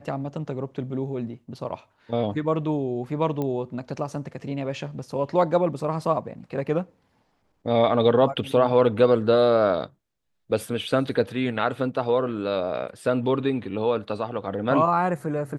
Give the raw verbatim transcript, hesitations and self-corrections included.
عامة تجربة البلو هول دي بصراحة. اه في برضو في برضو انك تطلع سانت كاترين يا باشا، بس هو طلوع الجبل بصراحة صعب يعني كده كده. اه انا جربت بصراحه حوار الجبل ده، بس مش في سانت كاترين. عارف انت حوار ال- الساند بوردنج اللي هو التزحلق على الرمال؟ اه عارف ال- في